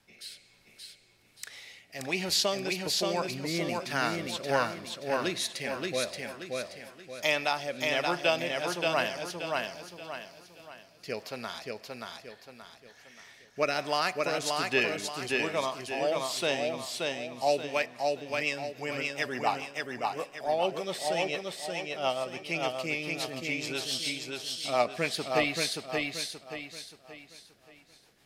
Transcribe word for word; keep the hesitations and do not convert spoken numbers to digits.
And we have sung this before many times, or at least ten, at least ten, twelve. And I have never done it as a round till tonight. Till tonight. What I'd like for us to do is we're going to all sing, sing all the way, all the way, men, women, everybody, everybody. We're all going to sing it. Sing it. Uh, the King of Kings and Jesus, Jesus, uh, Prince of Peace, Prince of Peace.